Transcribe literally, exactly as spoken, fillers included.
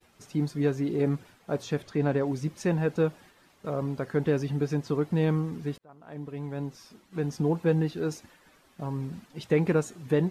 des Teams, wie er sie eben als Cheftrainer der U siebzehn hätte. Ähm, da könnte er sich ein bisschen zurücknehmen, sich dann einbringen, wenn es notwendig ist. Ähm, ich denke, dass wenn